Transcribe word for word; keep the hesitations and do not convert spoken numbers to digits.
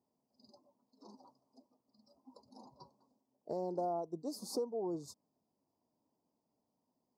And uh, the disassemble was